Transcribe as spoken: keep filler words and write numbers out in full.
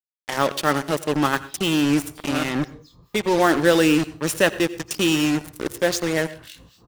out trying to hustle my teas, and people weren't really receptive to teas, especially as